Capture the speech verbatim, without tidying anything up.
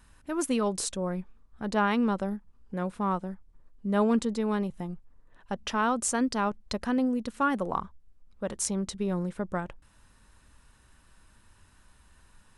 It was the old story. A dying mother, no father, no one to do anything. A child sent out to cunningly defy the law, but it seemed to be only for bread.